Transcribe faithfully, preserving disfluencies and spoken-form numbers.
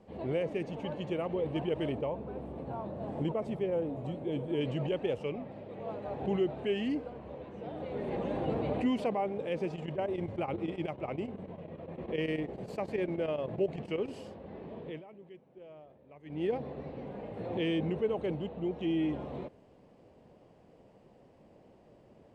L'incertitude qui était là depuis un peu de temps, il n'est pas si faire du, du bien personne. Pour le pays, tout ça, l'incertitude-là, il a plané. Et ça, c'est une bonne chose. Et là, nous avons euh, l'avenir. Et nous n'avons aucun doute, nous, qui